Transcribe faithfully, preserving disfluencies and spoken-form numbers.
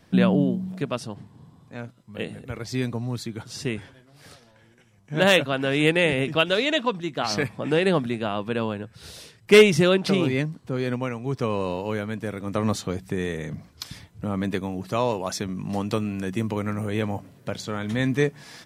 Leo, uh, ¿qué pasó? Eh, me, eh, me reciben con música. Sí. No, cuando viene, cuando viene es complicado, sí. Cuando viene es complicado, pero bueno. ¿Qué dice, Gonchi? Todo bien, todo bien. Bueno, un gusto, obviamente, reencontrarnos este, nuevamente con Gustavo. Hace un montón de tiempo que no nos veíamos personalmente.